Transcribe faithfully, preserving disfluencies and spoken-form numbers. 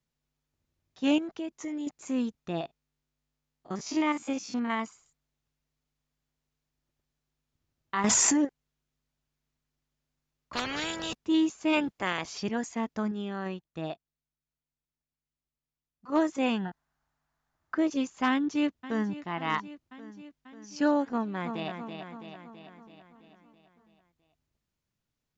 献血についてお知らせします。明日、コミュニティセンター城里において、午前くじさんじゅっぷんから正午まで、